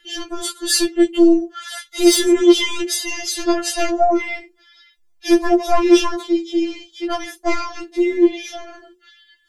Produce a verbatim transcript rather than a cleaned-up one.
Je pense que c'est plutôt des évolutions excès dans le cerveau et comprendre les gens qui, qui, qui n'arrivent pas à arrêter les gens.